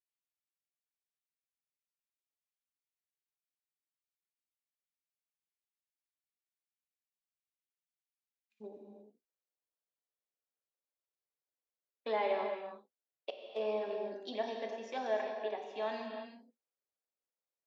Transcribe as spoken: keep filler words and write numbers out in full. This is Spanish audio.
Claro. Em, ¿y los ejercicios de respiración?